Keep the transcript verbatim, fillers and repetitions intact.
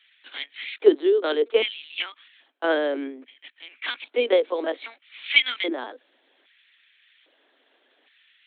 un disque dur dans lequel il y a euh, une quantité d'informations phénoménale.